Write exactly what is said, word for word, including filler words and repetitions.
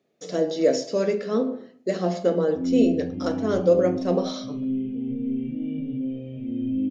nostalġija storika li ħafna Maltin għad għandhom rabta magħha.